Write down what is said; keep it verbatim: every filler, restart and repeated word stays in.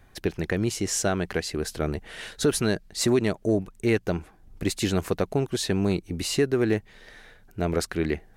экспертной комиссии самой красивой страны. Собственно, сегодня об этом престижном фотоконкурсе мы и беседовали. Нам раскрыли